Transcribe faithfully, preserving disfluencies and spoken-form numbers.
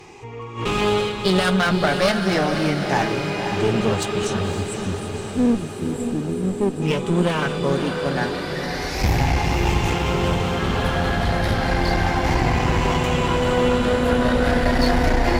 La mamba verde oriental. Criatura arborícola.